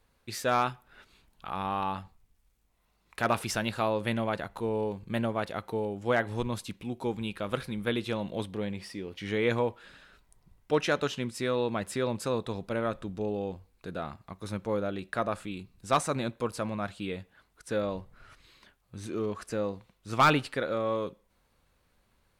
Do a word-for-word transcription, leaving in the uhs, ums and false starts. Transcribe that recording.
sa a Kadafi sa nechal venovať ako, menovať ako vojak v hodnosti plukovníka vrchným veliteľom ozbrojených síl. Čiže jeho počiatočným cieľom aj cieľom celého toho prevratu bolo, teda ako sme povedali, Kadafi, zásadný odporca monarchie, chcel, chcel zvaliť